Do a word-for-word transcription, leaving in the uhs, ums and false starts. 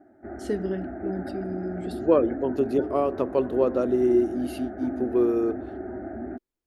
C'est vrai, donc heu, je Tu sais vois? Ils vont te dire: «Ah, tu as pas le droit d'aller ici pour, heu»